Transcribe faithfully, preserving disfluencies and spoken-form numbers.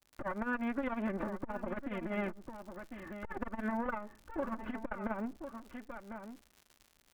ก่อนหน้านี้ก็ยังเห็นผมตัวปกติดีตัวปกติดีจะไปรู้ล่ะพูดคำคิดแบบนั้นพูดคำคิดแบบนั้น